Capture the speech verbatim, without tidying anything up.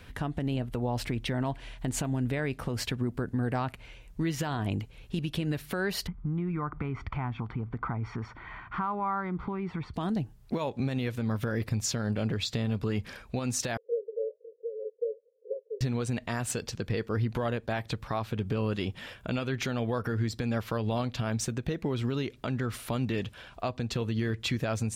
company of the Wall Street Journal and someone very close to Rupert Murdoch, resigned. He became the first New York-based casualty of the crisis. How are employees responding? Well, many of them are very concerned, understandably. One staff was an asset to the paper. He brought it back to profitability. Another Journal worker who's been there for a long time said the paper was really underfunded up until the year two thousand